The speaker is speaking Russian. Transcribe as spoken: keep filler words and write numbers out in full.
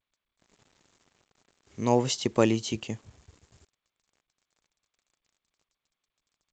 новости политики